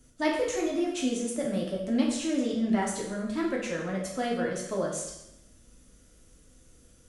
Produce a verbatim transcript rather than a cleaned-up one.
Like the trinity of cheeses that make it, the mixture is eaten best at room temperature when its flavor is fullest.